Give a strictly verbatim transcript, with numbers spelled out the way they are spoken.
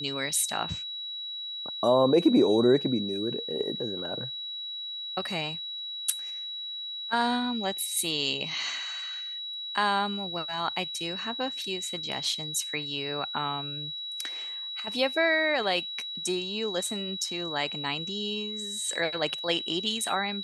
newer stuff? Um, it could be older, it could be new. It it doesn't matter. Okay. Um, let's see. Um, well, I do have a few suggestions for you. Um, have you ever like do you listen to like nineties or like late eighties R and B?